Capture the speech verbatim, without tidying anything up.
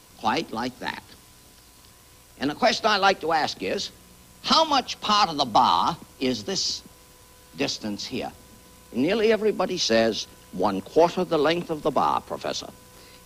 quite like that. And the question I'd like to ask is, how much part of the bar is this distance here? Nearly everybody says one quarter the length of the bar, Professor.